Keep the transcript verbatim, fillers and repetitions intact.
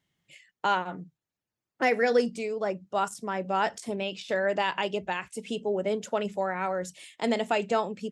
Um, I really do like bust my butt to make sure that I get back to people within twenty-four hours. And then if I don't, people